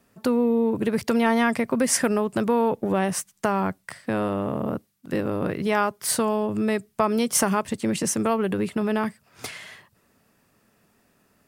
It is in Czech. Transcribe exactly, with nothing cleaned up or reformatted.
Tu, kdybych to měla nějak jakoby shrnout nebo uvést, tak já, co mi paměť sahá, předtím ještě jsem byla v Lidových novinách,